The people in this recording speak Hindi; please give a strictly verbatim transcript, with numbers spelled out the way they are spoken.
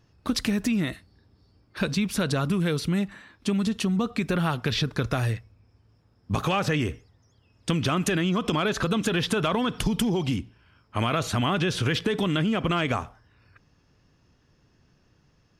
कुछ कहती हैं। अजीब सा जादू है उसमें जो मुझे चुंबक की तरह आकर्षित करता है। बकवास है ये। तुम जानते नहीं हो तुम्हारे इस कदम से रिश्तेदारों में थू थू होगी। हमारा समाज इस रिश्ते को नहीं अपनाएगा।